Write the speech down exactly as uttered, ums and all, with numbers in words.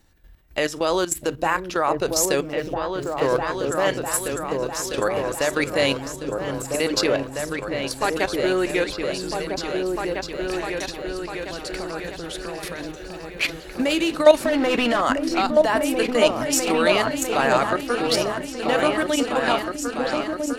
as well as the backdrop of Sophie, as well as as well as the Sophie story has everything. Let's get into it. Everything. This podcast really goes to it. Let's cover Hitler's girlfriend. Maybe girlfriend, maybe not. Uh, that's the thing. Historians, biographers, never really know how.